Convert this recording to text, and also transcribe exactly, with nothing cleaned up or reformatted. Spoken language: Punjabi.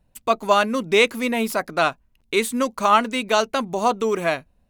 ਪਕਵਾਨ ਨੂੰ ਦੇਖ ਵੀ ਨਹੀਂ ਸਕਦਾ, ਇਸ ਨੂੰ ਖਾਣ ਦੀ ਗੱਲ ਤਾਂ ਬਹੁਤ ਦੂਰ ਹੈ।